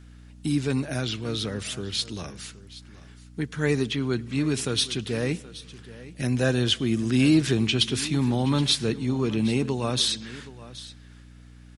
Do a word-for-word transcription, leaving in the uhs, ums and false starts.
even as was our first love. We pray that you would be with us today, and that as we leave in just a few moments, that you would enable us